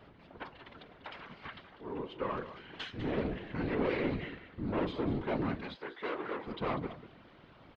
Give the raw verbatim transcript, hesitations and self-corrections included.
Where we'll start. Anyway, most of them come like this. They're covered over the top of it.